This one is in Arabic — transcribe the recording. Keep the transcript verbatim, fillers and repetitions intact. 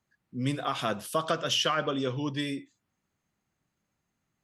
من أحد، فقط الشعب اليهودي